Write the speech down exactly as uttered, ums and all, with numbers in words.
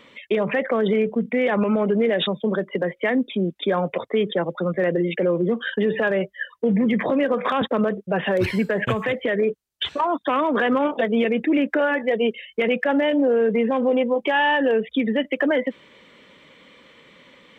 Et en fait, quand j'ai écouté à un moment donné la chanson de Red Sébastien qui, qui a emporté et qui a représenté la Belgique à l'Eurovision, je savais. Au bout du premier refrain, j'étais en mode, bah, ça va être lui, parce qu'en fait, il y avait, je pense, hein, vraiment, il y avait, il y avait tous les codes, il y avait, il y avait quand même euh, des envolées vocales. Ce qui faisait, c'était quand même,